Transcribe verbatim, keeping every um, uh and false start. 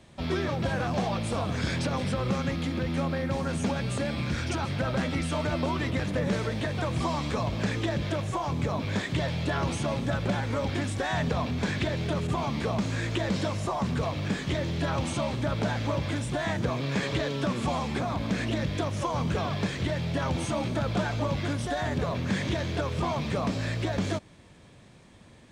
Feel better autumn. Sounds are running, keep it coming on a sweat tip. Drop the baggy so the mood gets the hair and get the funk up. Get the funk up. Get down so the back row can stand up. Get the funk up. Get the funk up. Get down so the back row can stand up. Get the funk up. Get the funk up. Get down so the back row can stand up. Get the funk up. Get the